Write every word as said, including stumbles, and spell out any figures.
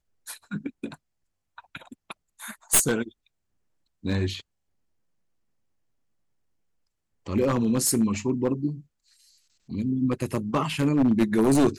سريع. ماشي. طليقها ممثل مشهور برضو. ما تتبعش انا اللي بيتجوزوا